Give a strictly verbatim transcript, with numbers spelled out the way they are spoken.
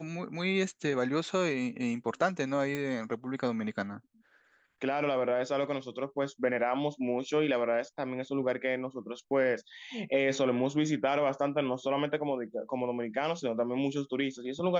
muy, muy este, valioso e, e importante, ¿no? Ahí en República Dominicana. Claro, la verdad es algo que nosotros pues veneramos mucho y la verdad es también es un lugar que nosotros pues eh, solemos visitar bastante, no solamente como, de- como dominicanos, sino también muchos turistas. Y es un lugar